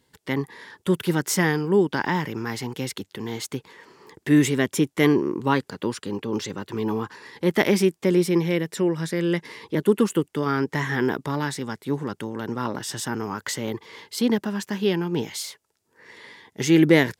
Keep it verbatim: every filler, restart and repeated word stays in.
tutkivat sään luuta äärimmäisen keskittyneesti. Pyysivät sitten, vaikka tuskin tunsivat minua, että esittelisin heidät sulhaselle, ja tutustuttuaan tähän palasivat juhlatuulen vallassa sanoakseen, siinäpä vasta hieno mies. Gilbert